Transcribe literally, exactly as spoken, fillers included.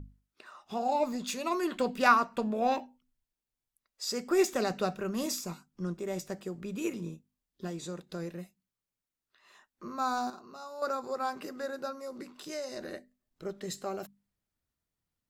Oh, avvicinami il tuo piatto, boh. Se questa è la tua promessa, non ti resta che ubbidirgli, la esortò il re. Ma, ma ora vorrà anche bere dal mio bicchiere, protestò la